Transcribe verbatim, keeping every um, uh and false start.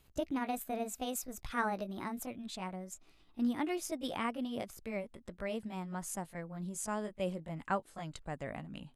Dick noticed that his face was pallid in the uncertain shadows, and he understood the agony of spirit that the brave man must suffer when he saw that they had been outflanked by their enemy.